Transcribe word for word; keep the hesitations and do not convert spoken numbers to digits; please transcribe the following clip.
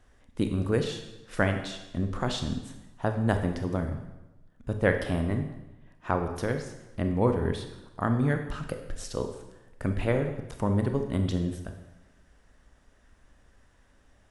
The English, French, and Prussians have nothing to learn, but their cannon, howitzers, and mortars are mere pocket pistols compared with the formidable engines of